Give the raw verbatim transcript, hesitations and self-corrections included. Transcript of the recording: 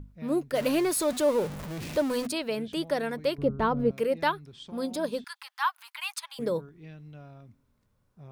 मूं कॾहिं न सोचियो हो त मुंहिंजे वेनती करण ते किताब विक्रेता मुंहिंजो हिकु किताबु विकिणे छॾींदो।